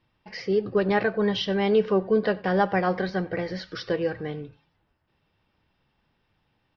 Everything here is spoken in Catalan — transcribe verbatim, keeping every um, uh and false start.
èxit, guanyà reconeixement i fou contractada per altres empreses posteriorment.